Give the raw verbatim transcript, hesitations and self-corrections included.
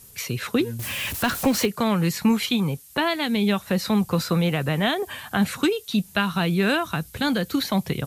ses fruits. Par conséquent, le smoothie n'est pas la meilleure façon de consommer la banane, un fruit qui par ailleurs a plein d'atouts santé.